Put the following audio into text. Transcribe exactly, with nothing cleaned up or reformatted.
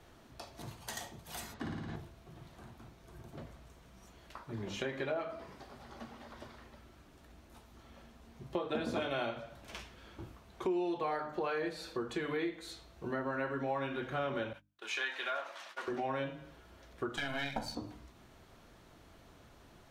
You can shake it up. Put this in a cool, dark place for two weeks. Remembering every morning to come and to shake it up every morning for two weeks.